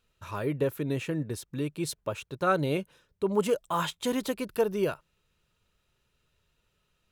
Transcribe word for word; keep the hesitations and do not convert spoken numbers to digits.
High definition display की स्पष्टता ने तो मुझे आश्चर्यचकित कर दिया।